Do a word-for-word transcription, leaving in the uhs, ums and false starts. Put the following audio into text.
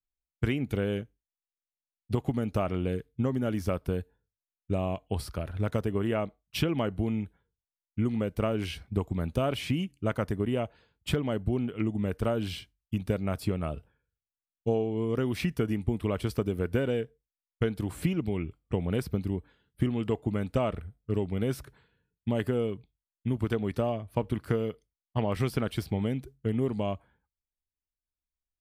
printre documentarele nominalizate la Oscar, la categoria cel mai bun lungmetraj documentar și la categoria cel mai bun lungmetraj internațional. O reușită din punctul acesta de vedere pentru filmul românesc, pentru filmul documentar românesc, mai că nu putem uita faptul că am ajuns în acest moment în urma